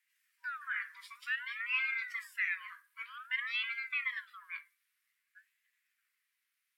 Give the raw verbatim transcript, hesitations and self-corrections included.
necessario per il permanere della zona.